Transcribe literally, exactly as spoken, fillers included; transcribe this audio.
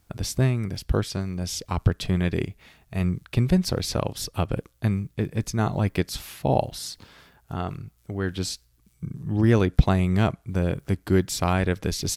this thing, this person, this opportunity, and convince ourselves of it. And it, it's not like it's false. Um, we're just really playing up the, the good side of this